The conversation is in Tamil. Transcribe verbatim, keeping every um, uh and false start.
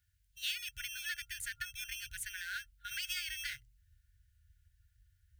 ஏன் இப்படி நூலகத்தில் சத்தம் போடுறீங்க பசங்களா? அமைதியா இருங்க.